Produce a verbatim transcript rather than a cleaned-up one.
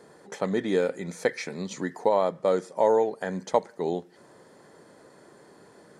Chlamydia infections require both oral and topical